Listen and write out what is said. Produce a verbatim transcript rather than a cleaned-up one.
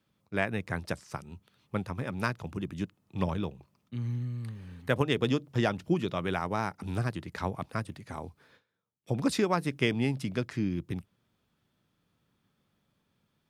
และในการจัดสรรมันทำให้อำนาจของพลเอกประยุทธ์น้อยลงแต่พลเอกประยุทธ์พยายามพูดอยู่ตลอดเวลาว่าอำนาจอยู่ที่เขาอำนาจอยู่ที่เขาผมก็เชื่อว่าเกมนี้จริงๆก็คือเป็น